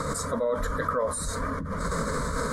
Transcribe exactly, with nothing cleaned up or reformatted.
about across.